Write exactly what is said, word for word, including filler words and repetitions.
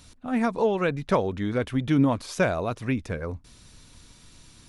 I have already told you that we do not sell at retail.